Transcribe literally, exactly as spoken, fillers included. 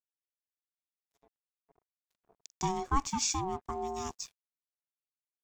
Ты не хочешь имя поменять?